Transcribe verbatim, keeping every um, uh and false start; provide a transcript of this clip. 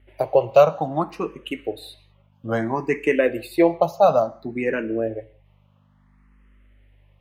a contar con ocho equipos, luego de que la edición pasada tuviera nueve.